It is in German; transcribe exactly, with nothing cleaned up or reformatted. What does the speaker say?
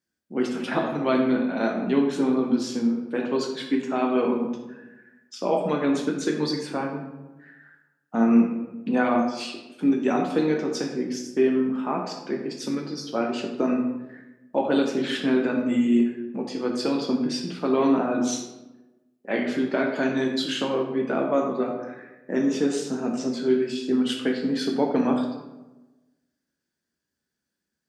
wo ich dann abends mit meinen ähm, Jungs immer so ein bisschen Bedwars gespielt habe und es war auch mal ganz witzig, muss ich sagen. Ähm, ja, ich finde die Anfänge tatsächlich extrem hart, denke ich zumindest, weil ich habe dann auch relativ schnell dann die Motivation so ein bisschen verloren, als ja, gefühlt gar keine Zuschauer irgendwie da waren oder ähnliches. Dann hat es natürlich dementsprechend nicht so Bock gemacht.